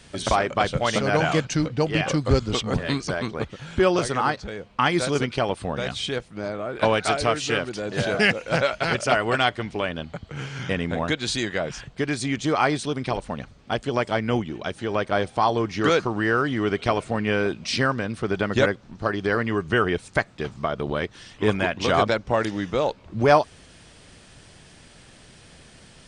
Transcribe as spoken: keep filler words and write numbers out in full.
by by pointing so that don't out. Get too, don't yeah. be too good this morning. Yeah, exactly. Bill, listen, I I, I used to live a, in California. That shift, man. I, oh, it's a I tough shift. That yeah. shift. It's all right. We're not complaining anymore. Good to see you guys. Good to see you, too. I used to live in California. I feel like I know you. I feel like I followed your Good. career. You were the California chairman for the Democratic yep. Party there, and you were very effective, by the way, in look, that look job. Look at that party we built. Well,